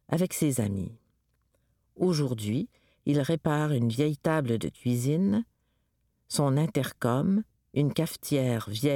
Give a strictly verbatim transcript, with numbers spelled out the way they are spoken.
avec ses amis. Aujourd'hui, il répare une vieille table de cuisine, son intercom, une cafetière vieille